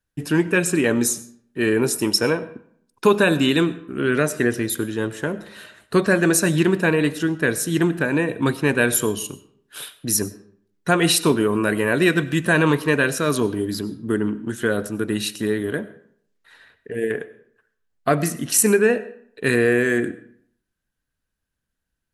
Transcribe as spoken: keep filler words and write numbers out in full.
Elektronik dersleri yani biz e, nasıl diyeyim sana? Total diyelim, e, rastgele sayı söyleyeceğim şu an. Totalde mesela yirmi tane elektronik dersi, yirmi tane makine dersi olsun bizim. Tam eşit oluyor onlar genelde ya da bir tane makine dersi az oluyor bizim bölüm müfredatında değişikliğe göre. E, Abi biz ikisini de e,